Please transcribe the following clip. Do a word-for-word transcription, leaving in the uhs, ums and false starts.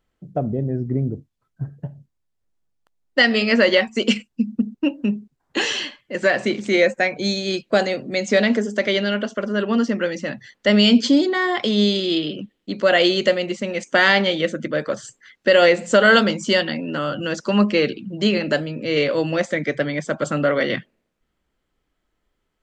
También es gringo. También es allá, sí. Eso, sí, sí, están. Y cuando mencionan que se está cayendo en otras partes del mundo, siempre mencionan también China y, y por ahí también dicen España y ese tipo de cosas. Pero es, solo lo mencionan, no, no es como que digan también eh, o muestren que también está pasando algo allá.